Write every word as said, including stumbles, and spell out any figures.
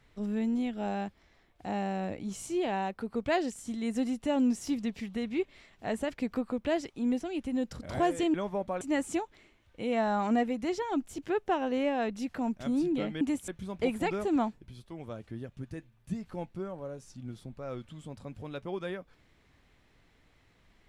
venir euh, euh, ici à Coco Plage. Si les auditeurs nous suivent depuis le début, euh, savent que Coco Plage, il me semble, était notre ouais, troisième là, on va en parler. destination. Et euh, on avait déjà un petit peu parlé euh, du camping. Un petit peu, mais Des... plus en profondeur. Exactement. Et puis surtout, on va accueillir peut-être des campeurs, voilà, s'ils ne sont pas euh, tous en train de prendre l'apéro. D'ailleurs,